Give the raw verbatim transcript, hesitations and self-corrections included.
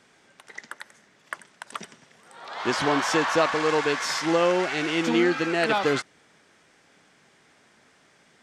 This one sits up a little bit slow and in near the net if there's